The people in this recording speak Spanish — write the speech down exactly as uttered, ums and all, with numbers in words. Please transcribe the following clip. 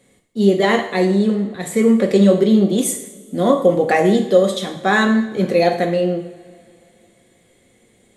y dar ahí, un, hacer un pequeño brindis, ¿no? Con bocaditos, champán, entregar también